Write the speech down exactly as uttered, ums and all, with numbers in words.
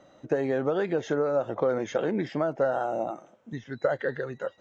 את העגל, ברגע שלא הלך הכל הנשארים, נשמעת, נשמתה הקרקע מתחת.